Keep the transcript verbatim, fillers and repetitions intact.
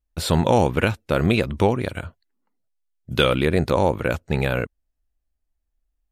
som avrättar medborgare, döljer inte avrättningar